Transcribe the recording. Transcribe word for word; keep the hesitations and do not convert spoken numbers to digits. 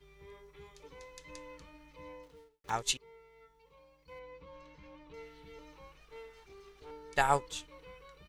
Ouchie. Ouch.